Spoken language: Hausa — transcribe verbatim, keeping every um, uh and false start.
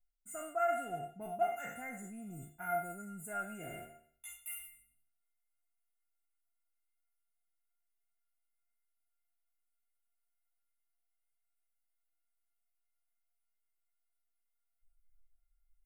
Sambajo babban attajiri ne a garin Zaria.